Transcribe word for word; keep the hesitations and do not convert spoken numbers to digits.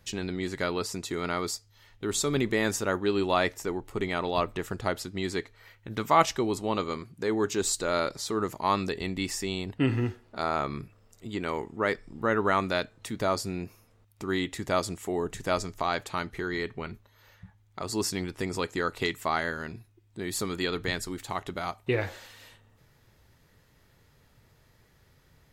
in the music I listened to, and I was there were so many bands that I really liked that were putting out a lot of different types of music, and Devotchka was one of them. They were just uh, sort of on the indie scene, mm-hmm. um, you know, right right around that two thousand three, two thousand four, two thousand five time period when I was listening to things like the Arcade Fire and maybe some of the other bands that we've talked about. Yeah.